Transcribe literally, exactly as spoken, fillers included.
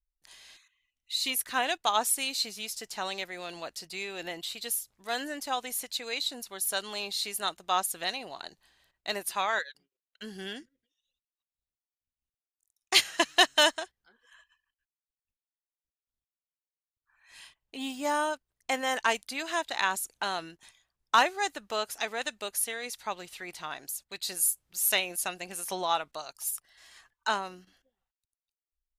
She's kind of bossy. She's used to telling everyone what to do, and then she just runs into all these situations where suddenly she's not the boss of anyone, and it's hard. Hmm. Yeah, and then I do have to ask, um, I've read the books, I read the book series probably three times, which is saying something because it's a lot of books. Um,